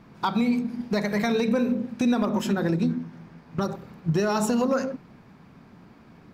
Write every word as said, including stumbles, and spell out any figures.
আপনি দেখেন এখানে লিখবেন তিন নম্বর কোশ্চেন আগে লিখি দেওয়া আছে হলো